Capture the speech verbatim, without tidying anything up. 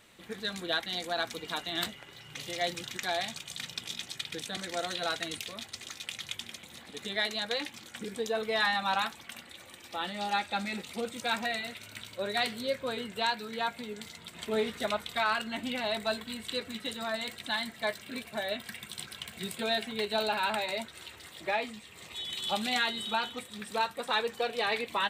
फिर से हम बुझाते हैं, एक बार आपको दिखाते हैं। देखिए गाइस बुझ चुका है। फिर से हम एक बार और जलाते हैं इसको। देखिए गाइस यहाँ पे फिर से जल गया है हमारा। पानी और आग का मेल हो चुका है। और गाइस ये कोई जादू या फिर कोई चमत्कार नहीं है, बल्कि इसके पीछे जो है एक साइंस का ट्रिक है जिसकी वजह से ये जल रहा है। गाइस हमने आज इस बात को इस बात को साबित कर दिया है कि पानी